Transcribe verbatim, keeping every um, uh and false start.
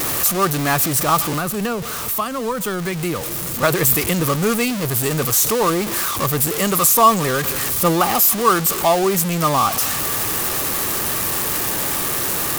words in Matthew's gospel, and as we know, final words are a big deal. Whether it's the end of a movie, if it's the end of a story, or if it's the end of a song lyric, the last words always mean a lot.